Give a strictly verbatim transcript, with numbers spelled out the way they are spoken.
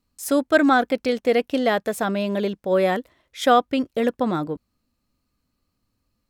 സൂപ്പർമാർക്കറ്റിൽ തിരക്കില്ലാത്ത സമയങ്ങളിൽ പോയാൽ ഷോപ്പിംഗ് എളുപ്പമാകും.